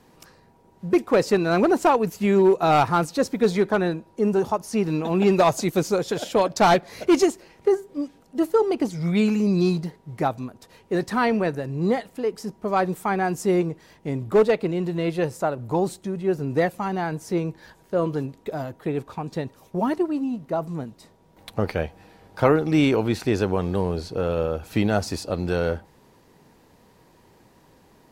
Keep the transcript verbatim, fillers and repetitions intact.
Big question, and I'm going to start with you, uh, Hans, just because you're kind of in the hot seat and only in the hot seat for such a short time. It's just, do filmmakers really need government? In a time where the Netflix is providing financing, in Gojek in Indonesia has started Gold Studios and they're financing films and uh, creative content, why do we need government? Okay. Currently, obviously, as everyone knows, uh, FINAS is under